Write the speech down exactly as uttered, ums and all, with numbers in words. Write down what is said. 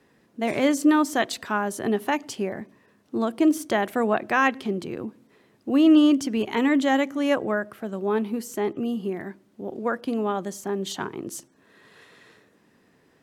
There is no such cause and effect here. Look instead for what God can do. We need to be energetically at work for the one who sent me here, working while the sun shines.